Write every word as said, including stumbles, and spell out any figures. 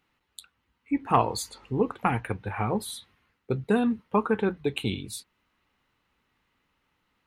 He paused, looked back at the house, but then pocketed the keys.